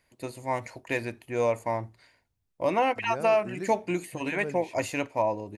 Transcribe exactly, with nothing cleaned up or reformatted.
Yumurtası falan çok lezzetli diyorlar falan. Onlar biraz Ya daha lü- öyle çok lüks oluyor ve çok güzel bir şey. aşırı pahalı oluyor.